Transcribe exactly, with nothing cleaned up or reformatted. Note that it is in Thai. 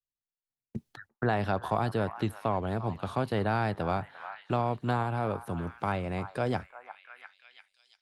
ไม่เป็นไรครับเขาอาจจะแบบติดสอบอะไรเงี้ยผมก็เข้าใจได้แต่ว่ารอบหน้าถ้าแบบสมมติไปนะก็อยาก